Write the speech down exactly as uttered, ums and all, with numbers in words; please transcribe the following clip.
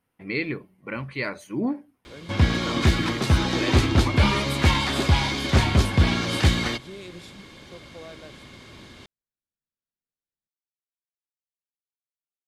Vermelho, branco e azul?